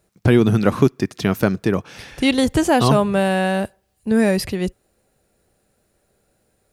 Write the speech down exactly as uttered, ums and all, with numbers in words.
perioden hundrasjuttio till trehundrafemtio då. Det är ju lite så här ja. som, nu har jag ju skrivit